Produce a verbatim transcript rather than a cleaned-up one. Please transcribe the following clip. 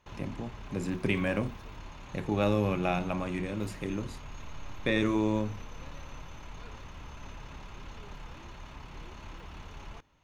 tiempo, desde el primero. He jugado la, la mayoría de los Halos, pero